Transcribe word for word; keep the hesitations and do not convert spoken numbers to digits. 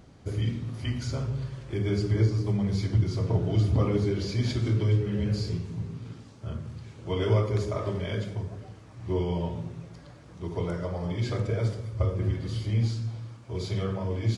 Fixa e despesas do município de Santo Augusto para o exercício de dois mil e vinte e cinco. Vou ler o atestado médico do, do colega Maurício. Atesta que, para devidos fins, o senhor Maurício